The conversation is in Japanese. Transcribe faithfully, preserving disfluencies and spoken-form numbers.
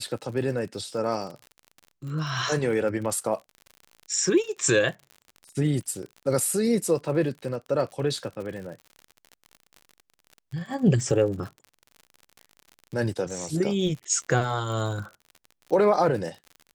しか食べれないとしたら、うわぁ。何を選びますか？スイーツ？スイーツ。だからスイーツを食べるってなったら、これしか食べれない。なんだそれは。何食べますスか？イーツか。俺はあるね。